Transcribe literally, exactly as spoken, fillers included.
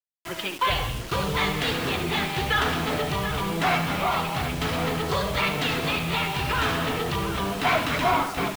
Replicate that.